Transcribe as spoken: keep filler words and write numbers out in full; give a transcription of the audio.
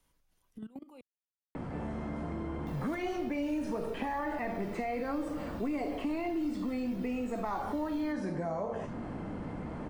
Lungo. Green beans with carrot and potatoes. We had Candy's green beans about four years ago.